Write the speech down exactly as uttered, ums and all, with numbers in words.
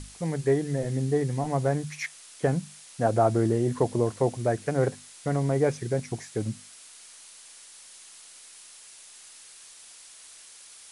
mı değil mi emin değilim ama ben küçükken ya daha böyle ilkokul, ortaokuldayken öğretmen olmayı gerçekten çok istiyordum.